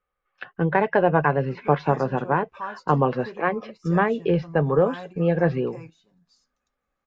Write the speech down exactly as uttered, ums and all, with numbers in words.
Encara que de vegades és força reservat, amb els estranys mai és temorós ni agressiu.